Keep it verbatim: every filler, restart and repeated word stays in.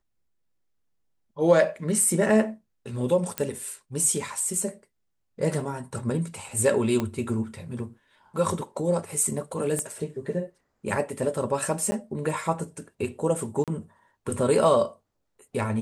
هو ميسي بقى الموضوع مختلف. ميسي يحسسك يا جماعه انتوا عمالين بتحزقوا ليه وتجروا وبتعملوا، جاي ياخد الكوره تحس ان الكوره لازقه في رجله كده، يعدي ثلاثة أربعة خمسة، وقوم جاي حاطط الكوره في الجون بطريقه يعني